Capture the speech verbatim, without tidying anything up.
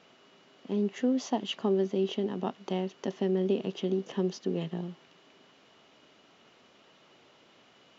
and through such conversations about death the family actually comes together